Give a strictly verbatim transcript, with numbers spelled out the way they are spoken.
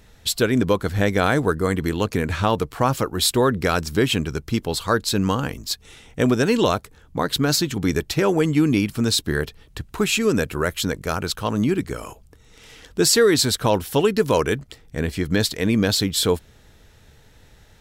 Studying the book of Haggai, we're going to be looking at how the prophet restored God's vision to the people's hearts and minds. And with any luck, Mark's message will be the tailwind you need from the Spirit to push you in that direction that God is calling you to go. The series is called Fully Devoted, and if you've missed any message so far,